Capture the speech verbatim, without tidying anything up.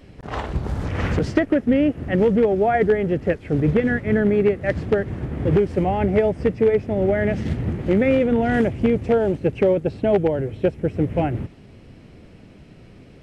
So stick with me and we'll do a wide range of tips from beginner, intermediate, expert. We'll do some on-hill situational awareness. We may even learn a few terms to throw at the snowboarders just for some fun.